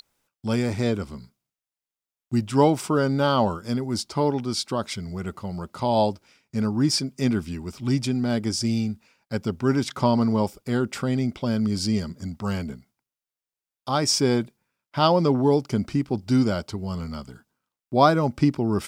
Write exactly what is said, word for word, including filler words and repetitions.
lay ahead of him. We drove for an hour, and it was total destruction, Widdicombe recalled in a recent interview with Legion magazine at the British Commonwealth Air Training Plan Museum in Brandon. I said, "How in the world can people do that to one another? Why don't people refuse